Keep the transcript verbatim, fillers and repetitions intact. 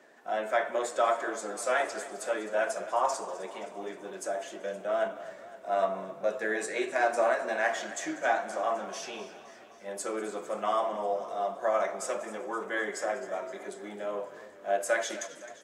Uh, in fact, most doctors or scientists will tell you that's impossible. They can't believe that it's actually been done. Um, but there is eight patents on it, and then actually two patents on the machine. And so it is a phenomenal um, product, and something that we're very excited about because we know uh, it's actually